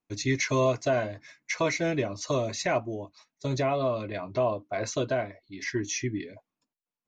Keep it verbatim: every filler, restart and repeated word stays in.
机车在车身两侧下部增加了两道白色带以示区别。